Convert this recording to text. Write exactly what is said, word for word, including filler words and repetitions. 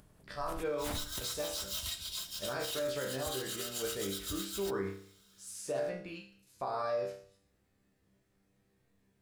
condo assessment. And I have friends right now that are dealing with a true story, seventy-five